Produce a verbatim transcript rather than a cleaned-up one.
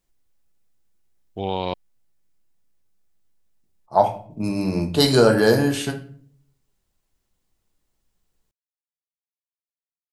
我好，嗯，这个人是